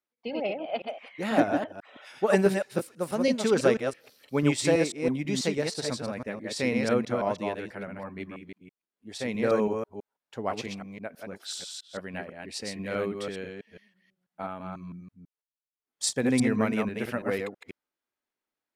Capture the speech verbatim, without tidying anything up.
Do it. Yeah. Well, and the, the, the fun thing too is like when you say when you do say yes to something like that, you're saying no to all the other kind of more maybe you're saying no to watching Netflix every night. You're saying no to um, spending your money in a different way.